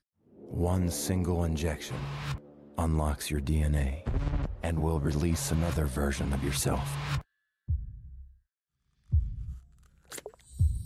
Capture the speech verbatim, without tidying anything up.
One single injection unlocks your D N A and will release another version of yourself.